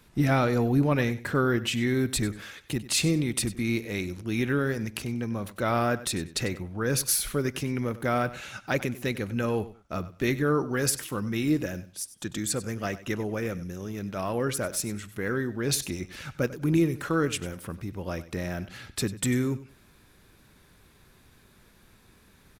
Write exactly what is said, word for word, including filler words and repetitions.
Yeah, you know, we want to encourage you to continue to be a leader in the kingdom of God, to take risks for the kingdom of God. I can think of no a bigger risk for me than to do something like give away a million dollars. That seems very risky, but we need encouragement from people like Dan to do